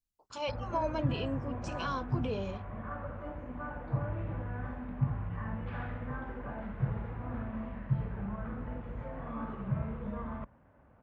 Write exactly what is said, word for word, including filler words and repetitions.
Kayaknya mau mandiin kucing aku deh.